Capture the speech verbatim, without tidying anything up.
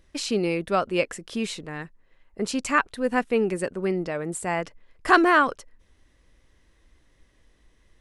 She knew dwelt the executioner, and she tapped with her fingers at the window and said, "Come out!"